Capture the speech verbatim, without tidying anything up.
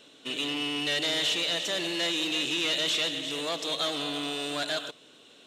إن ناشئة الليل هي أشد وطئا وأقوم